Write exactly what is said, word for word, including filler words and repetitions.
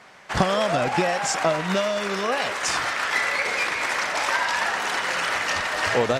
Palmer gets a no-let. Oh, that